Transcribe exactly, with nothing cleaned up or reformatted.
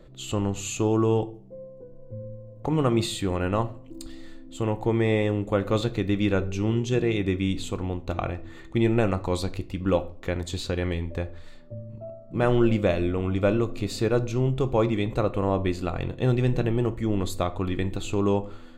sono solo come una missione, no? Sono come un qualcosa che devi raggiungere e devi sormontare. Quindi non è una cosa che ti blocca necessariamente, ma è un livello, un livello che se raggiunto poi diventa la tua nuova baseline e non diventa nemmeno più un ostacolo, diventa solo